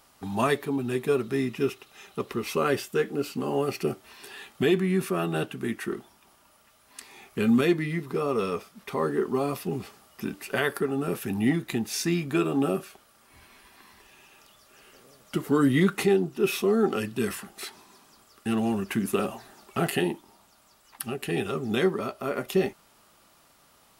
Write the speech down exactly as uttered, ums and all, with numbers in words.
mic them and they got to be just a precise thickness and all that stuff. Maybe you find that to be true. And maybe you've got a target rifle that's accurate enough and you can see good enough to where you can discern a difference in one or two thousand. I can't. I can't. I've never, I, I can't.